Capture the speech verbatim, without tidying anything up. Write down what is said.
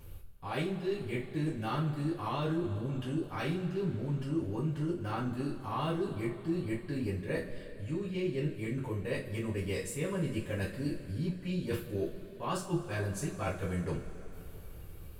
ஐந்து எட்டு நான்கு ஆறு மூன்று ஐந்து மூன்று ஒன்று நான்கு ஆறு எட்டு எட்டு என்ற யூஏஎன் எண் கொண்ட என்னுடைய சேமநிதிக் கணக்கு இபிஎஃப்ஓ பாஸ்புக் பேலன்ஸை பார்க்க வேண்டும்.